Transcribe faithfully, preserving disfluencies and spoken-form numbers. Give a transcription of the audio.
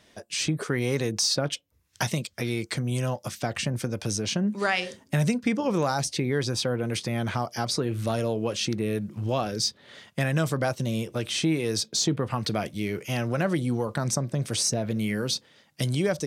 She created such, I think, a communal affection for the position. Right. And I think people over the last two years have started to understand how absolutely vital what she did was. And I know for Bethany, like, she is super pumped about you. And whenever you work on something for seven years and you have to